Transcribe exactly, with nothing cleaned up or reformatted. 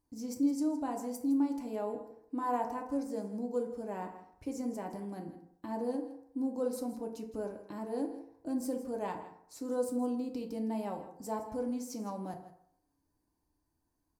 जिस्निजौ बाजिस्नि मायथाइयाव माराठाफोरजों मुगलफोरा फेजेनजादोंमोन आरो मुगल सम्फथिफोर आरो ओनसोलफोरा सूरजमलनि दैदेननायाव जाटफोरनि सिङावमोन।